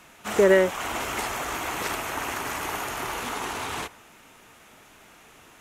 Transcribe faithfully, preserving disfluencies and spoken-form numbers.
Get it?